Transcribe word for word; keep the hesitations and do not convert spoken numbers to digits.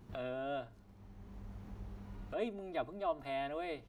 เออเฮ้ยมึงอย่าเพิ่งยอมแพ้นะเว้ย